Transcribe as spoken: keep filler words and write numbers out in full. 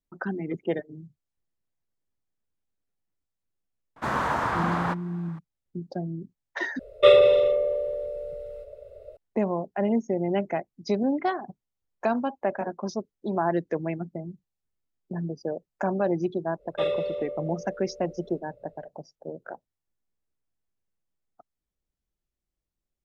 わかんないですけどね。うーん、ほんとに。でも、あれですよね、なんか、自分が頑張ったからこそ今あるって思いません？なんでしょう。頑張る時期があったからこそというか、模索した時期があったからこそというか。